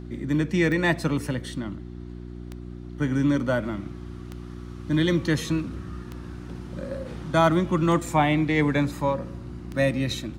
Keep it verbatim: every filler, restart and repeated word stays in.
ഇതിൻ്റെ theory natural സെലക്ഷനാണ്, പ്രകൃതി നിർദ്ധാരണമാണ്. ഇതിൻ്റെ limitation, Darwin could not find evidence four variation.